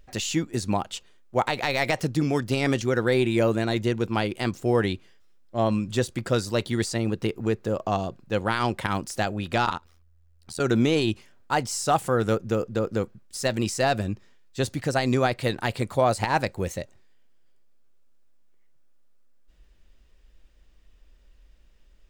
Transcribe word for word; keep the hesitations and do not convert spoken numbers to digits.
to shoot as much. Well, I, I got to do more damage with a radio than I did with my M forty, um, just because, like you were saying, with the with the uh, the round counts that we got. So to me, I'd suffer the the the, the seventy-seven just because I knew I can I could cause havoc with it.